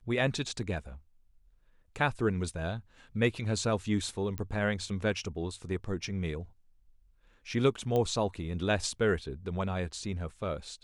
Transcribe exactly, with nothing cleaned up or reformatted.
We entered together. Catherine was there, making herself useful and preparing some vegetables for the approaching meal. She looked more sulky and less spirited than when I had seen her first.